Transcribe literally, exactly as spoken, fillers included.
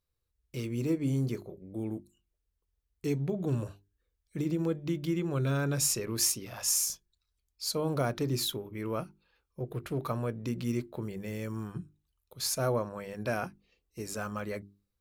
ebire bingi ku ggulu. Ebbugumu liri mu ddigiri munaana Celsius so ng'ate lisuubirwa okutuuka mu ddigiri kkumi n'emu ku ssaawa mwenda ez'amalya.